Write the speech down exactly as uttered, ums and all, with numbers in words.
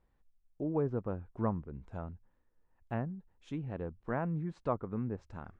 always of a grumbling tone, and she had a brand new stock of them this time.